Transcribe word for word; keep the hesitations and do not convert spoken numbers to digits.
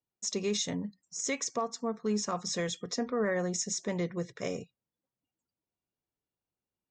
investigation, six Baltimore police officers were temporarily suspended with pay.